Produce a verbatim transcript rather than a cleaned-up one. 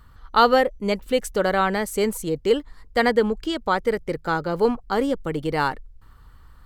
அவர் Netflix தொடரான sense எட்டில் தனது முக்கிய பாத்திரத்திற்காகவும் அறியப்படுகிறார்.